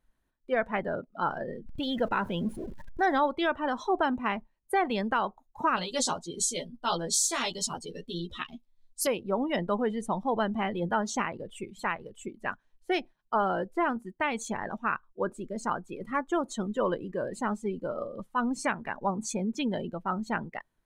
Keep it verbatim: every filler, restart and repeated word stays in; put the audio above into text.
第二拍的呃第一个八分音符，那然后第二拍的后半拍再连到跨了一个小节线，到了下一个小节的第一拍，所以永远都会是从后半拍连到下一个去，下一个去这样，所以呃这样子带起来的话，我几个小节它就成就了一个像是一个方向感，往前进的一个方向感。